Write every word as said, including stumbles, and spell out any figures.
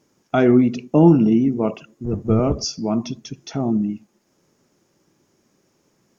I read only what the birds wanted to tell me.